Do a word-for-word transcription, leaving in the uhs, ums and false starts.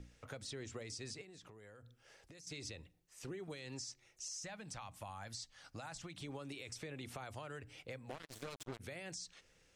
Cup Series races in his career. This season, three wins, seven top fives. Last week, he won the Xfinity five hundred at Martinsville to advance